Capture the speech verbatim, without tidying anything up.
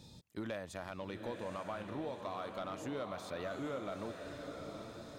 Yleensä hän oli kotona vain ruoka-aikana syömässä ja yöllä nukkui.